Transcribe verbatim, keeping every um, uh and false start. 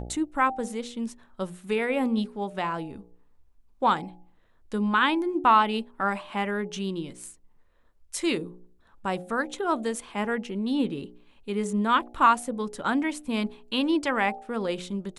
two propositions of very unequal value. One, the mind and body are heterogeneous. Two, by virtue of this heterogeneity, it is not possible to understand any direct relation between